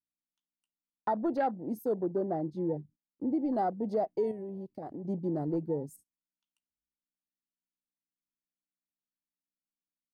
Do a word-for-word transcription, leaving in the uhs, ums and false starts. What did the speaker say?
Abuja bụ isi obodo Naịjirịa. Ndị bi n'Abuja erughị ka ndị bi na Lagos.